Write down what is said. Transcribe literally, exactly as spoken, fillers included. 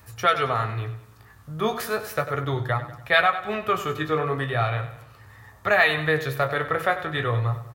cioè Giovanni. Dux sta per duca, che era appunto il suo titolo nobiliare. Pre invece sta per prefetto di Roma.